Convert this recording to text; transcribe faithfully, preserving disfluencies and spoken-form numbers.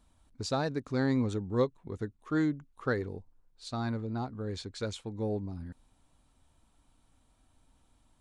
Beside the clearing was a brook with a crude cradle, sign of a not very successful gold miner.